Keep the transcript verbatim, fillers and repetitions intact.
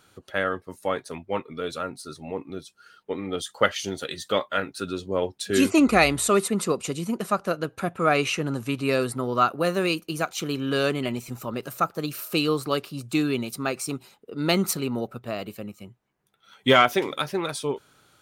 preparing for fights and wanting those answers and wanting those wanting those questions that he's got answered as well too. Do you think, Aim, sorry to interrupt you, do you think the fact that the preparation and the videos and all that, whether he, he's actually learning anything from it, the fact that he feels like he's doing it makes him mentally more prepared, if anything? Yeah, I think I think that's all.